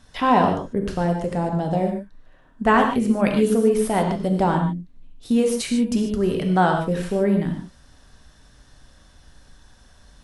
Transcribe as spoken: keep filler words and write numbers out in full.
"Child," replied the godmother, "that is more easily said than done. He is too deeply in love with Florina."